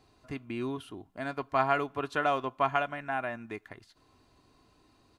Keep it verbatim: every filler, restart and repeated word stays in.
થી બીવું શું? એને તો પહાડ ઉપર ચડાવો તો પહાડમાં નારાયણ દેખાય છે.